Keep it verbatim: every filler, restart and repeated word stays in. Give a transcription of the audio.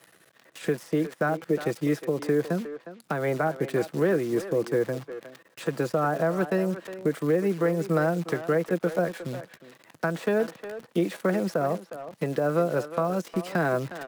should seek that which is useful to him, I mean that which is really useful to him, should desire everything which really brings man to greater perfection, and should, each for himself, endeavor as far as he can